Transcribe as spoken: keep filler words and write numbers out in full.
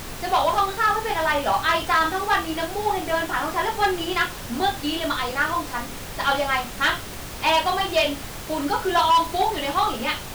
จะบอกว่าห้องข้าวไม่เป็นอะไรเหรอไอจามทั้งวันนี้น้ำมูกเดินผ่านห้องฉันแล้ววันนี้นะเมื่อกี้เลยมาไอหน้าห้องฉันจะเอายังไงฮะแอร์ก็ไม่เย็นฝุ่นก็คือละอองฟุ้งอยู่ในห้องอย่างเงี้ย